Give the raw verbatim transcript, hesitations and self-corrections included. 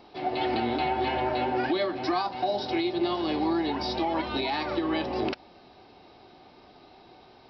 Where drop holster, even though they weren't historically accurate.